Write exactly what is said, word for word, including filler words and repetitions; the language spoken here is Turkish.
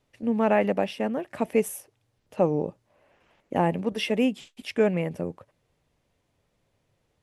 numarayla başlayanlar kafes tavuğu. Yani bu dışarıyı hiç görmeyen tavuk.